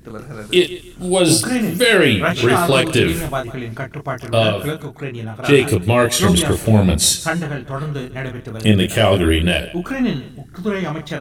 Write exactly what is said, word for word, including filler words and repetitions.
It was very reflective of Jacob Markstrom's performance in the Calgary net.